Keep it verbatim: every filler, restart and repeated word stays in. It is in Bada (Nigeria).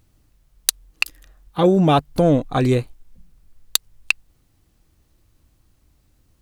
Au maton alie.